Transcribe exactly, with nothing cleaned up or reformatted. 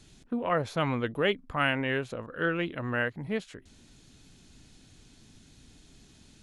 Who are some of the great pioneers of early American history?